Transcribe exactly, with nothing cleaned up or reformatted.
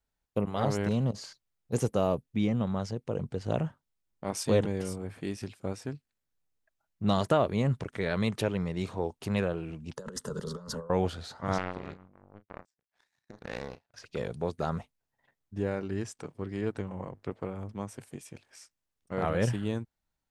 ¿Cuál A más ver, tienes? Esta estaba bien nomás, ¿eh? Para empezar. así medio Fuertes. difícil, fácil. No, estaba bien, porque a mí Charlie me dijo quién era el guitarrista de los Guns N' Roses. Así Ah, que, así que vos dame. ya listo, porque yo tengo preparadas más difíciles. A ver, A la ver. siguiente.